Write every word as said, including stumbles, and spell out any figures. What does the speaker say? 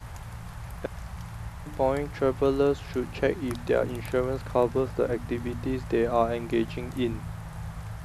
At this point, travelers should check if their insurance covers the activities they are engaging in.